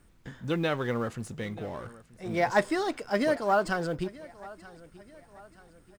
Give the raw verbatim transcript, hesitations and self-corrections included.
They're never gonna reference the Banguar. Yeah, I feel like I feel like a lot of times when people.